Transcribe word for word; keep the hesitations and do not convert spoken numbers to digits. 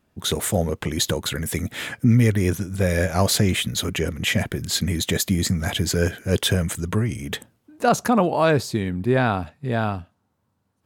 or former police dogs or anything, merely that they're Alsatians or German Shepherds, and he's just using that as a, a term for the breed. That's kind of what I assumed, yeah, yeah.